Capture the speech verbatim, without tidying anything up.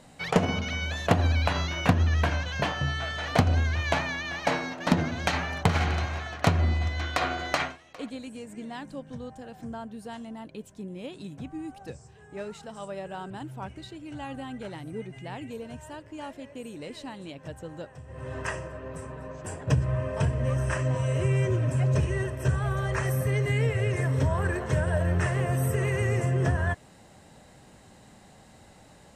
Egeli Gezginler Topluluğu tarafından düzenlenen etkinliğe ilgi büyüktü. Yağışlı havaya rağmen farklı şehirlerden gelen yörükler geleneksel kıyafetleriyle şenliğe katıldı.